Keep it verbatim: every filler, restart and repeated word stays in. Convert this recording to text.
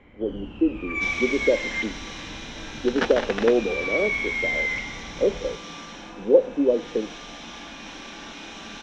what you should do is give yourself a beat. Give yourself a normal and ask yourself, okay, what do I think